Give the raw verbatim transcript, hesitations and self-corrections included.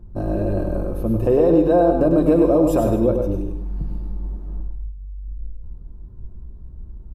فمتهيألي ده ده مجاله اوسع دلوقتي.